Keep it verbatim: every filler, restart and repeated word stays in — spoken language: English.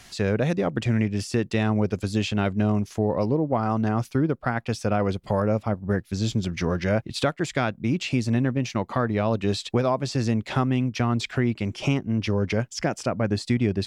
So I had the opportunity to sit down with a physician I've known for a little while now through the practice that I was a part of, Hyperbaric Physicians of Georgia. It's Doctor Scott Beach. He's an interventional cardiologist with offices in Cumming, Johns Creek, and Canton, Georgia. Scott stopped by the studio this